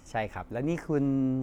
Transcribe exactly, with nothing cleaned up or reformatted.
ใช่ครับแล้วนี่คุณ